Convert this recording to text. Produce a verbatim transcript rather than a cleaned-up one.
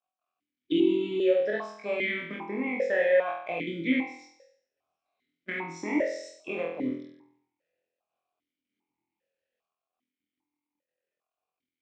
y otras que pertenecen a el inglés, francés y latín.